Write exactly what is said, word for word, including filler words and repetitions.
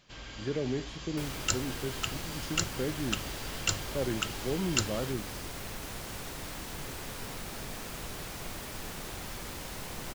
Geralmente quando quando faz tudo, o jogo pede. Cara, a gente come vários.